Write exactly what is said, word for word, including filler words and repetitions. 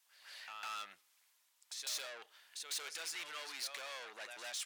Um, so, so, so it doesn't even always go like less